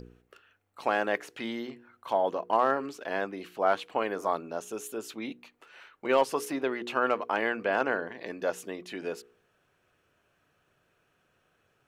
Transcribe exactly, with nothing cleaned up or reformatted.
Clan X P, Call to Arms, and the Flashpoint is on Nessus this week. We also see the return of Iron Banner in Destiny two this week.